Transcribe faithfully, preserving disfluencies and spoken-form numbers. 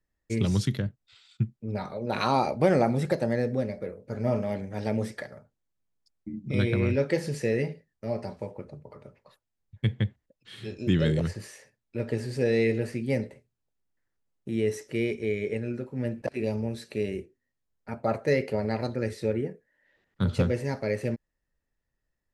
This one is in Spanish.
Es la Es, música. no, no, bueno, la música también es buena, pero, pero no, no, no es la música, no. La Eh, cámara. Lo que sucede, no, tampoco, tampoco, tampoco. Lo, Dime, lo dime. suc- lo que sucede es lo siguiente, y es que eh, en el documental, digamos que, aparte de que va narrando la historia, muchas Ajá. veces aparece